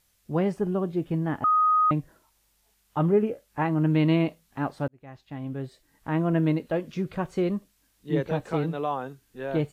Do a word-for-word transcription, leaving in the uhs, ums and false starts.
Where's the logic in that? I'm really... Hang on a minute. Outside the gas chambers. Hang on a minute. Don't you cut in. Yeah, you don't cut in. in the line. Yeah. Get